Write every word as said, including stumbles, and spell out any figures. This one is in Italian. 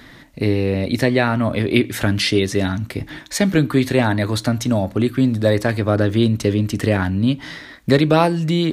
eh, italiano e, e francese anche. Sempre in quei tre anni a Costantinopoli, quindi dall'età che va dai venti ai ventitré anni, Garibaldi